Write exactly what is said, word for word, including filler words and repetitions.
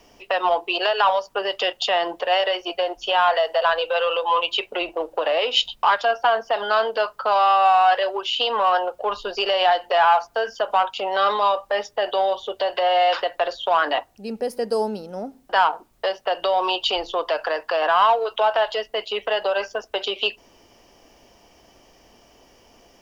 pe mobile la unsprezece centre rezidențiale de la nivelul municipiului București. Aceasta însemnând că reușim în cursul zilei de astăzi să vaccinăm peste două sute de, de persoane. Din peste două mii, nu? Da, peste două mii cinci sute cred că erau. Toate aceste cifre doresc să specific